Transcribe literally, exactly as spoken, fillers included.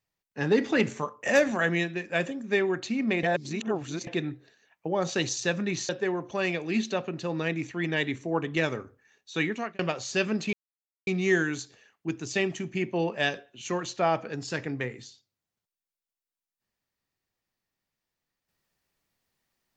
And they played forever. I mean, they, I think they were teammates. In, I want to say seventy set. They were playing at least up until ninety-three, ninety-four together. So you're talking about seventeen years with the same two people at shortstop and second base.